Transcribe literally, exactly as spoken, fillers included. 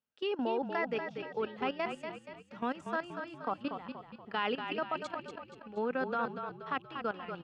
କି ମଉକା ଦେଖି ଓହ୍ଲାଇ ଆସି ଧଇଁ ସଇଁ ହୋଇ କହିଲା, ଗାଳିଦିଅ ପଛରେ ମୋର ଦମ୍ ଫାଟିଗଲାଣି।